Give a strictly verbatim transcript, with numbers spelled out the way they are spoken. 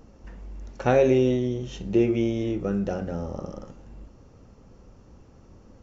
Kailash Devi Vandana